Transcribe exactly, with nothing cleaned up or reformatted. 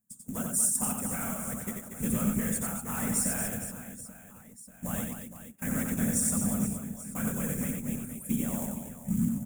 let's talk about, like, here's what I'm curious about. I said, like, I recognize someone by the way they make me feel.